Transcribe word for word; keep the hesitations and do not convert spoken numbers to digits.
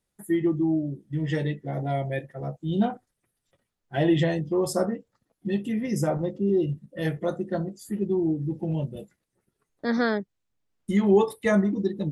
filho do, de um gerente lá da América Latina. Aí ele já entrou, sabe, meio que visado, né? Que é praticamente filho do, do comandante. Uhum. E o outro que é amigo dele também,